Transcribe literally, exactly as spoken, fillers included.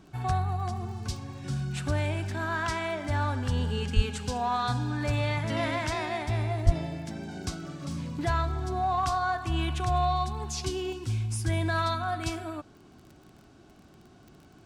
吹开了你的窗帘，让我的钟情随那流。